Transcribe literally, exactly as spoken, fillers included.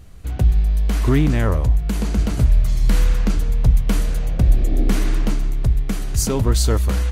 Green arrow. Silver surfer.